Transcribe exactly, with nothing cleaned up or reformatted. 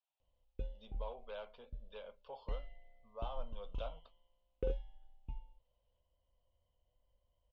Die Bauwerke der Epoche waren nur dank